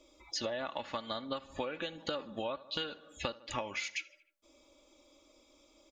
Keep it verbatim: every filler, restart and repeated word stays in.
zweier aufeinanderfolgender Worte vertauscht.